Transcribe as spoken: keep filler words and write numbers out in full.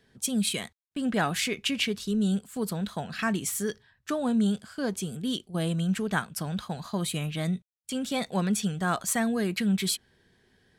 竞选，并表示支持提名副总统哈里斯，中文名贺锦丽为民主党总统候选人。今天我们请到三位政治